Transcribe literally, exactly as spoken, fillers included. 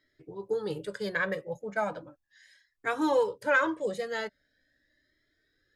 国公民就可以拿美国护照的嘛。然后特朗普现在